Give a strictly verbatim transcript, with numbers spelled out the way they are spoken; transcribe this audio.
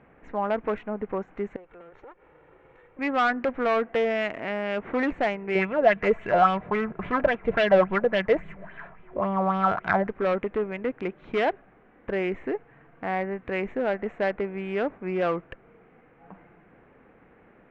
smaller portion of the positive cycle also. We want to plot a, a full sine wave, that is uh, full full rectified output, that is uh, I have to plot it window. Click here, trace, add trace. What is that? V of V out.